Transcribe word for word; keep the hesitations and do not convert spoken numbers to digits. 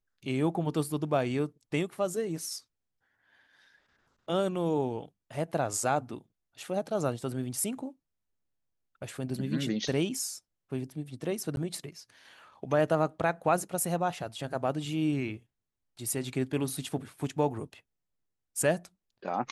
Eu, como torcedor do Bahia, eu tenho que fazer isso. Ano retrasado, acho que foi retrasado, de dois mil e vinte e cinco. Acho que foi em Uhum, vinte. dois mil e vinte e três. Foi dois mil e vinte e três? Foi dois mil e vinte e três. O Bahia tava pra, quase pra ser rebaixado. Tinha acabado de, de ser adquirido pelo City Fu- Futebol Group, certo? Tá.